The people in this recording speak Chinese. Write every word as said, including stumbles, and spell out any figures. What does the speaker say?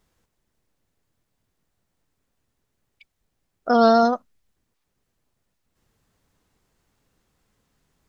呃，